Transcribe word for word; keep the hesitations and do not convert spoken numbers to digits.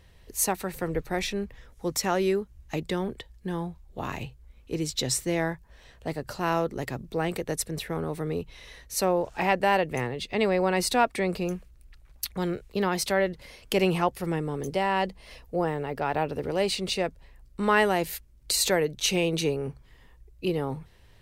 suffer from depression will tell you, I don't know why. It is just there, like a cloud, like a blanket that's been thrown over me. So I had that advantage. Anyway, when I stopped drinking, when, you know, I started getting help from my mom and dad, when I got out of the relationship, my life started changing, you know,